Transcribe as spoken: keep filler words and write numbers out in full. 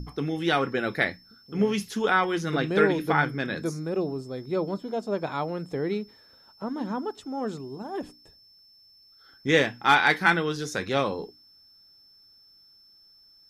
the movie, I would have been okay. The movie's two hours and the like middle, thirty-five the, minutes. The middle was like, yo, once we got to like an hour and thirty, I'm like, how much more is left? Yeah, I, I kind of was just like, yo.